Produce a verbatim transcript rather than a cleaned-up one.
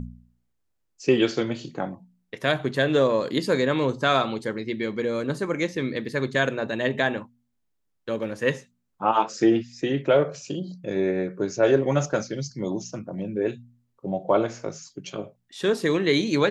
Sí, yo soy mexicano. Estaba escuchando, y eso que no me gustaba mucho al principio, pero no sé por qué se- empecé a escuchar Natanael Cano. ¿Lo conoces? Ah, sí, sí, claro que sí. Eh, pues hay algunas canciones que me gustan también de él. ¿Como cuáles has escuchado? Yo, según leí, igual